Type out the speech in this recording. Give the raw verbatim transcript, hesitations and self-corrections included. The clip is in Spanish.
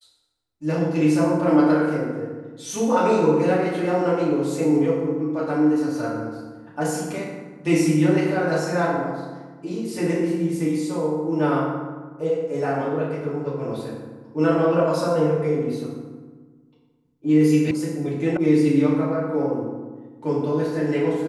Las utilizaban para matar gente. Su amigo, que él había hecho ya un amigo, se murió por culpa también de esas armas. Así que decidió dejar de hacer armas y se, de- y se hizo una, eh, eh, la armadura que todo el mundo conoce. Una armadura basada en lo que él hizo. Y decidió, se convirtió en, y decidió acabar con, con todo este negocio